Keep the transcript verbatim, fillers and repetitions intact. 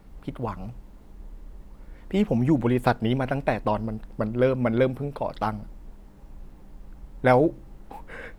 ผิดหวังพี่ผมอยู่บริษัทนี้มาตั้งแต่ตอนมันมันเริ่มมันเริ่มเพิ่งก่อตั้งแล้ว